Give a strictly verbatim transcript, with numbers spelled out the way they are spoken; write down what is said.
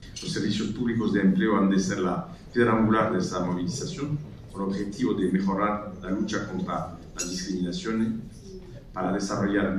Los servicios públicos de empleo han de ser la piedra angular de esta movilización, con el objetivo de mejorar la lucha contra la discriminación, para desarrollar